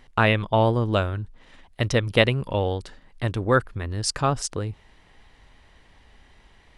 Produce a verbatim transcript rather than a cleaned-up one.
I am all alone, and am getting old, and a workman is costly.